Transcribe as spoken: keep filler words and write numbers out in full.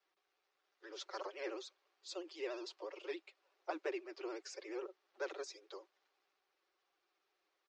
Los carroñeros son guiados por Rick al perímetro exterior del recinto.